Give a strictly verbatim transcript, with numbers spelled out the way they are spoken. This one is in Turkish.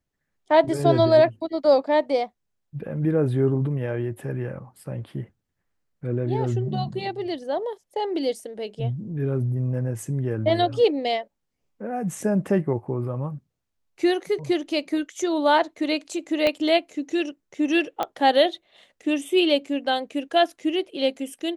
Hadi son Böyle olarak değil. bunu da oku hadi. Ben biraz yoruldum ya, yeter ya. Sanki böyle Ya biraz şunu da okuyabiliriz ama sen bilirsin peki. biraz dinlenesim geldi Ben ya. okuyayım mı? E hadi sen tek oku o zaman. Kürkü kürke kürkçü ular, kürekçi kürekle kükür kürür karır, kürsü ile kürdan kürkas, kürüt ile küskün,